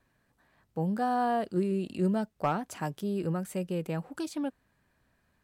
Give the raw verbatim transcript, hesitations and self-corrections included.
뭔가 의, 음악과 자기 음악 세계에 대한 호기심을